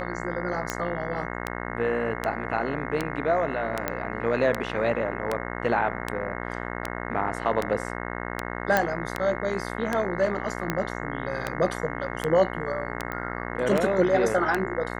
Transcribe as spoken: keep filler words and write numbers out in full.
باذن الله نلعب سوا مع بعض. بتع... متعلم بينج بقى ولا يعني اللي هو لعب شوارع اللي هو بتلعب مع اصحابك بس؟ لا لا مستواي كويس فيها، ودايما اصلا بدخل بدخل بطولات و بطولة الكلية مثلا عندي بدخل